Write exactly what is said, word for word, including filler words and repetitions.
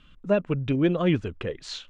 That would do in either case.